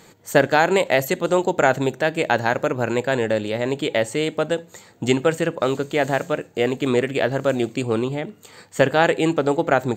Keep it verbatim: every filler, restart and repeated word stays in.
सरकार ने ऐसे पदों को प्राथमिकता के आधार पर भरने का निर्णय लिया है, यानी कि ऐसे पद जिन पर सिर्फ अंक के आधार पर यानी कि मेरिट के आधार पर नियुक्ति होनी है, सरकार इन पदों को प्राथमिकता